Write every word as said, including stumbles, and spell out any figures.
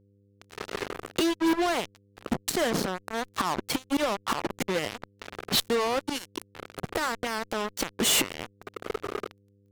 因为这首歌好听又好学，所以大家都想学。